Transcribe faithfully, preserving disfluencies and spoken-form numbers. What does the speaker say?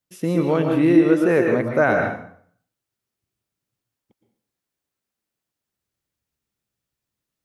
Sim, bom dia. E você, como é que tá?